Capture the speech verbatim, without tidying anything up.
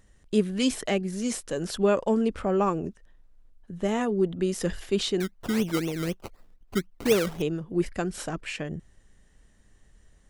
If this existence were only prolonged, there would be sufficient tedium in it to kill him with consumption.